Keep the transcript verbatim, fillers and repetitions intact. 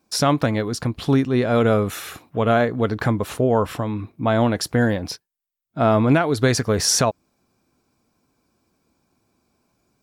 something. It was completely out of what I what had come before from my own experience. Um, and that was basically self.